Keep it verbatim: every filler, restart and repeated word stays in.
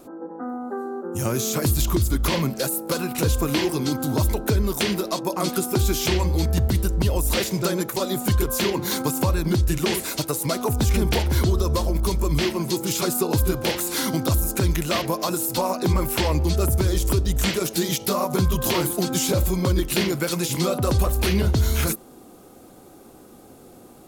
Ja, ich heiß dich kurz willkommen, erst Battle gleich verloren und du hast noch keine Runde, aber Angriffsfläche schon und die bietet mir ausreichend deine Qualifikation. Was war denn mit dir los? Hat das Mic auf dich keinen Bock? Oder warum kommt beim Hören so viel Scheiße aus der Box? Und das ist kein Gelaber, alles war in meinem Front und als wär ich Freddy Krüger steh ich da, wenn du träumst und ich schärfe meine Klinge, während ich Mörderparts bringe.